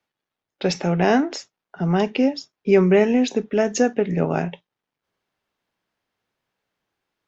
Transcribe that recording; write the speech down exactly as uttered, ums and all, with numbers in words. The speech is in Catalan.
Restaurants, hamaques i ombrel·les de platja per llogar.